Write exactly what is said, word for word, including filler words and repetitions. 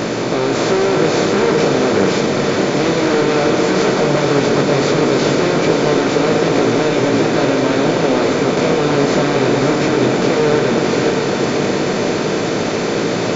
the spiritual mothers, maybe you're not physical mothers, but they serve as spiritual mothers, and I think of many who did that in my own life, who came alongside and nurtured and cared and